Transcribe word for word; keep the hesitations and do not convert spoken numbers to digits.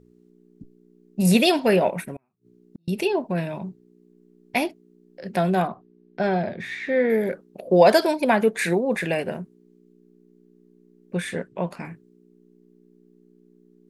一定会有是吗？一定会有。哎，呃等等，呃，是活的东西吗？就植物之类的？不是。OK。